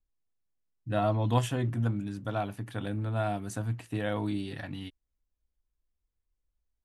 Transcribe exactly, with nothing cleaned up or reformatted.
ده موضوع شيق جدا بالنسبة لي على فكرة، لأن أنا بسافر كتير أوي يعني.